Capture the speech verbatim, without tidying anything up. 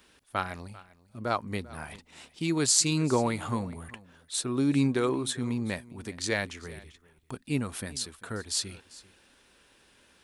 Finally, about midnight, he was seen going homeward, saluting those whom he met with exaggerated but inoffensive courtesy.